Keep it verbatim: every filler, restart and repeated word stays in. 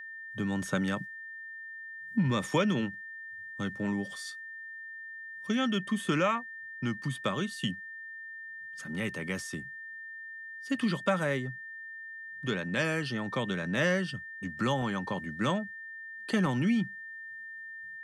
demande Samia. Ma foi non, répond l'ours. Rien de tout cela ne pousse par ici. Samia est agacée. C'est toujours pareil. De la neige et encore de la neige, du blanc et encore du blanc. Quel ennui!